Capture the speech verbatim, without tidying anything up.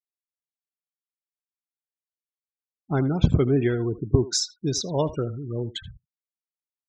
I'm not familiar with the books this author wrote.